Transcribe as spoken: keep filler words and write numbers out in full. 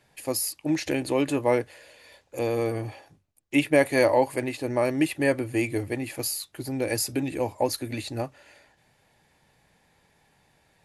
ich was umstellen sollte, weil äh, ich merke ja auch, wenn ich dann mal mich mehr bewege, wenn ich was gesünder esse, bin ich auch ausgeglichener.